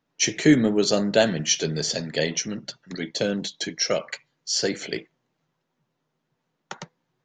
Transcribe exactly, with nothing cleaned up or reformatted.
"Chikuma" was undamaged in this engagement and returned to Truk safely.